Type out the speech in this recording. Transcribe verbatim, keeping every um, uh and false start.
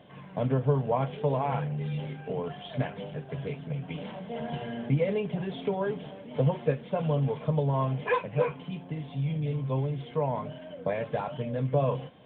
under her watchful eyes, or snap, as the case may be. The ending to this story? The hope that someone will come along and help keep this union going strong by adopting them both.